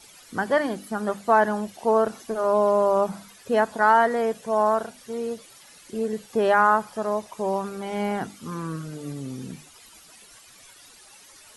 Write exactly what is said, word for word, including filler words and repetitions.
Magari iniziando a fare un corso teatrale porti il teatro come, mm,